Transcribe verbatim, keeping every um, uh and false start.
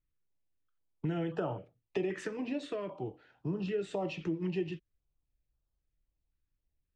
Não, então, teria que ser um dia só, pô. Um dia só, tipo, um dia de